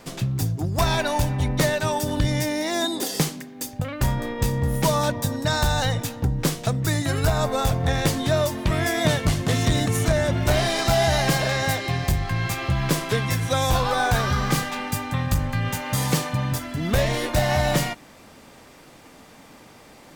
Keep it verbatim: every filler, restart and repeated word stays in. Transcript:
Why don't you get on in for tonight? I'll be your lover and your friend. And she said, baby, think it's alright. Maybe